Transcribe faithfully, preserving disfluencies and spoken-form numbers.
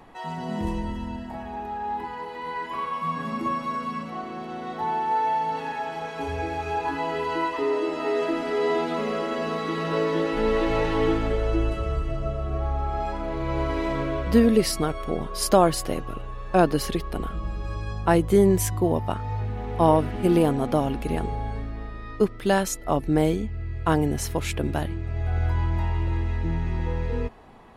Du lyssnar på Star Stable, Ödesryttarna. Aidins gåva av Helena Dahlgren. Uppläst av mig, Agnes Forstenberg.